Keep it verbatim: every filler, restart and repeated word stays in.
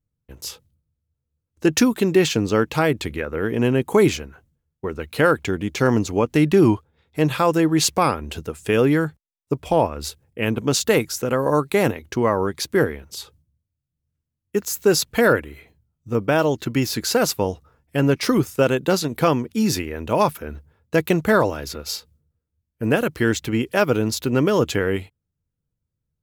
The two conditions are tied together in an equation where the character determines what they do and how they respond to the failure, the pause, and mistakes that are organic to our experience. It's this parity, the battle to be successful, and the truth that it doesn't come easy and often, that can paralyze us. And that appears to be evidenced in the military.